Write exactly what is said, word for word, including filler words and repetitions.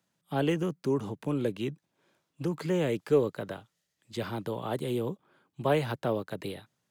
ᱟᱞᱮ ᱫᱚ ᱛᱩᱲ ᱦᱚᱯᱚᱱ ᱞᱟᱹᱜᱤᱫ ᱫᱩᱠ ᱞᱮ ᱟᱹᱭᱠᱟᱹᱣ ᱟᱠᱟᱫᱟ ᱡᱟᱦᱟᱸ ᱫᱚ ᱟᱡ ᱟᱭᱳ ᱵᱟᱭ ᱦᱟᱛᱟᱣ ᱟᱠᱟᱫᱮᱭᱟ ᱾